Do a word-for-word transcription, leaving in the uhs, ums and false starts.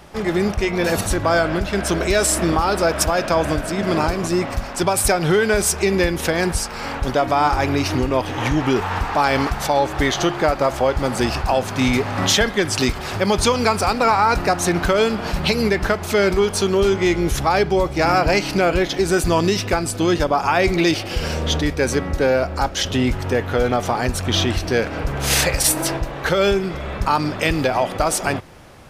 Gewinnt gegen den F C Bayern München zum ersten Mal seit zweitausendsieben ein Heimsieg. Sebastian Hoeneß in den Fans und da war eigentlich nur noch Jubel beim VfB Stuttgart. Da freut man sich auf die Champions League. Emotionen ganz anderer Art gab es in Köln. Hängende Köpfe, null zu null gegen Freiburg. Ja, rechnerisch ist es noch nicht ganz durch, aber eigentlich steht der siebte Abstieg der Kölner Vereinsgeschichte fest. Köln am Ende, auch das ein